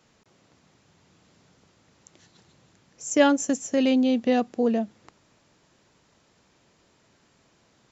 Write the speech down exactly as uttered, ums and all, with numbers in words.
сеанс исцеления биополя